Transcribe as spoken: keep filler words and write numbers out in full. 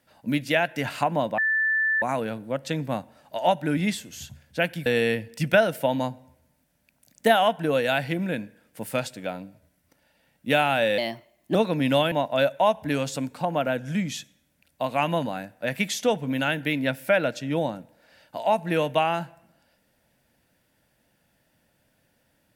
Og mit hjerte, det hamrede bare. Wow, jeg kunne godt tænke mig at opleve Jesus. Så jeg gik, øh, de bad for mig. Der oplever jeg himlen for første gang. Jeg øh, lukker mine øjne, og jeg oplever, som kommer der et lys og rammer mig. Og jeg kan ikke stå på mine egne ben, jeg falder til jorden. Og oplever bare,